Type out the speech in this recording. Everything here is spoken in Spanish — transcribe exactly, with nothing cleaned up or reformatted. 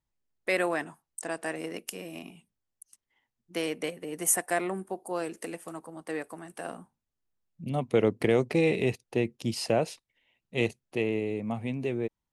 Pero bueno, trataré de que, de, de, de, de sacarlo un poco del teléfono, como te había comentado. No, pero creo que este quizás este más bien debe